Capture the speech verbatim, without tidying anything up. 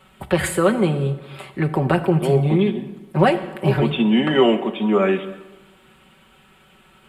personne et le combat continue. On continue. Ouais. On, oui. continue, on continue à